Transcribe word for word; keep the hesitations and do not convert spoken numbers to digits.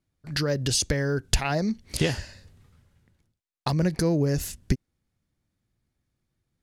dread, despair time. Yeah. I'm going to go with